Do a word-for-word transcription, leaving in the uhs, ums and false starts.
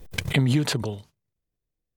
Immutable.